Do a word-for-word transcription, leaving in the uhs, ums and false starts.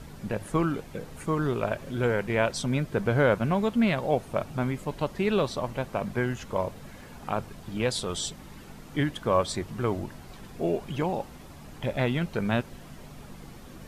det full, fullödiga som inte behöver något mer offer. Men vi får ta till oss av detta budskap att Jesus utgav sitt blod. Och ja, det är ju inte med